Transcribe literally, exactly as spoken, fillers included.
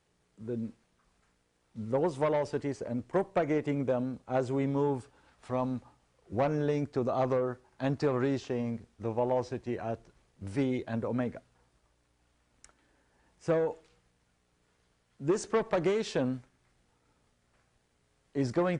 the, those velocities and propagating them as we move from one link to the other until reaching the velocity at v and omega. So this propagation is going